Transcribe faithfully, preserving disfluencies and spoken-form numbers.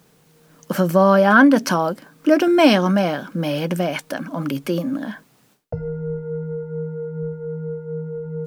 Och för varje andetag blir du mer och mer medveten om ditt inre.